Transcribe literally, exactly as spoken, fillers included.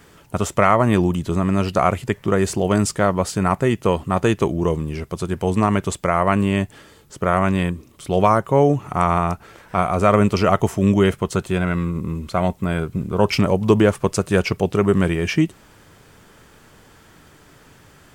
na to správanie ľudí. To znamená, že tá architektúra je slovenská vlastne na tejto, na tejto úrovni, že v podstate poznáme to správanie, správanie Slovákov a, a, a zároveň to, že ako funguje v podstate, neviem, samotné ročné obdobia v podstate a čo potrebujeme riešiť.